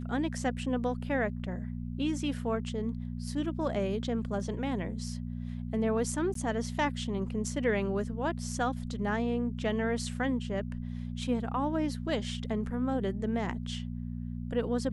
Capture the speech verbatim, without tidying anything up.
unexceptionable character, easy fortune, suitable age, and pleasant manners, and there was some satisfaction in considering with what self-denying, generous friendship she had always wished and promoted the match. But it was a